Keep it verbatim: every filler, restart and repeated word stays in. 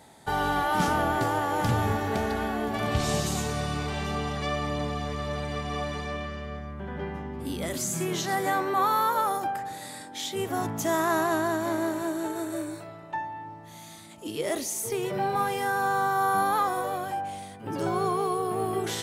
Jer si želja mog života, jer si moja